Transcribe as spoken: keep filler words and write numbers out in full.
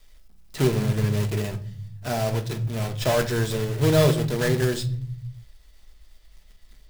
two of them are going to make it in. Uh, with the you know Chargers or who knows with the Raiders.